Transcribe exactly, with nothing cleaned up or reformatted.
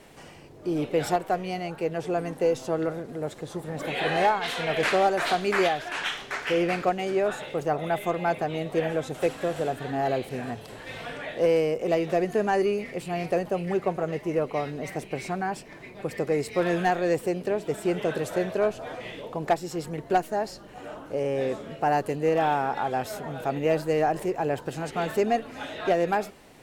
Y pensar también en que no solamente son los, los que sufren esta enfermedad, sino que todas las familias que viven con ellos, pues de alguna forma también tienen los efectos de la enfermedad del Alzheimer. Eh, el Ayuntamiento de Madrid es un ayuntamiento muy comprometido con estas personas, puesto que dispone de una red de centros, de ciento tres centros, con casi seis mil plazas, eh, para atender a, a las familias de a las personas con Alzheimer, y además